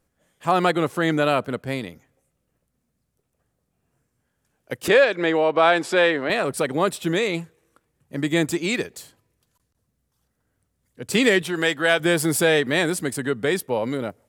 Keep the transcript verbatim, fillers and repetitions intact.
How am I going to frame that up in a painting? A kid may walk by and say, man, it looks like lunch to me, and begin to eat it. A teenager may grab this and say, man, this makes a good baseball. I'm going to